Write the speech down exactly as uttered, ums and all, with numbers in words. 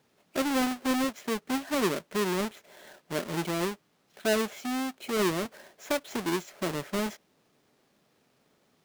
Anyone who needs rupee higher premiums will enjoy transitual subsidies for the first